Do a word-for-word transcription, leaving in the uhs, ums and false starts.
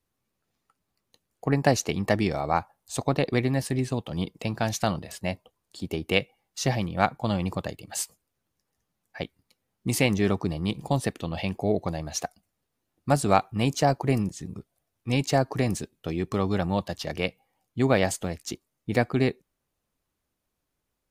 これに対してインタビュアーは、そこでウェルネスリゾートに転換したのですね、と聞いていて、支配人はこのように答えています。はい。にせんじゅうろくねんにコンセプトの変更を行いました。まずはネイチャークレンズング、ネイチャークレンズというプログラムを立ち上げ、ヨガやストレッチ、リラクレ、